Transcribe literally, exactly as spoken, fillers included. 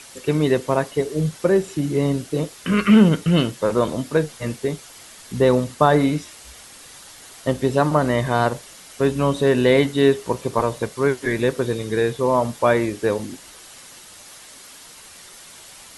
Es que mire, para que un presidente, perdón, un presidente de un país empiece a manejar, pues no sé, leyes, porque para usted prohibirle pues el ingreso a un país de un